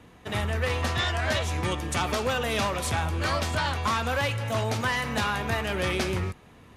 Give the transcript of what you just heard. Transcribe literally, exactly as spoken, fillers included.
She wouldn't have a Willie or a Sam. No, Sam. I'm a eighth old man, I'm Henry.